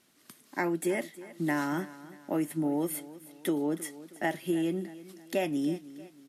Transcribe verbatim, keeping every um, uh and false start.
Awdur, na, oedd modd, dod, yr hen, geni.